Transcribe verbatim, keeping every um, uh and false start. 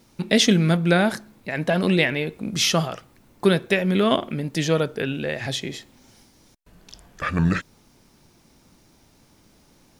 ايش المبلغ يعني تعال نقول لي يعني بالشهر كنت تعمله من تجارة الحشيش؟ احنا بنحكي